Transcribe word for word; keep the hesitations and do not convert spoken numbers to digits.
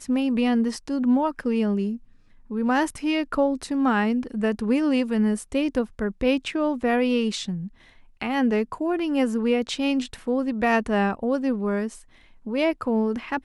concepts may be understood more clearly, we must here call to mind that we live in a state of perpetual variation, and according as we are changed for the better or the worse, we are called happy